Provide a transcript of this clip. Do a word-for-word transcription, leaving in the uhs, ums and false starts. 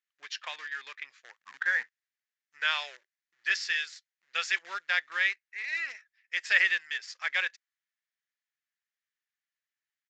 which color you're looking for. Okay. Now, this is, does it work that great? Eh, it's a hit and miss. I gotta